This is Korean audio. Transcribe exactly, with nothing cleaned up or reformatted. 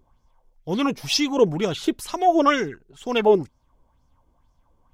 오늘은 주식으로 무려 십삼억 원을 손해본